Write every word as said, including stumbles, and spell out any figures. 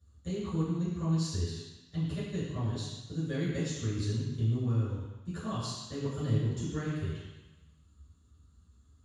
They accordingly promised this, and kept their promise for the very best reason in the world, because they were unable to break it.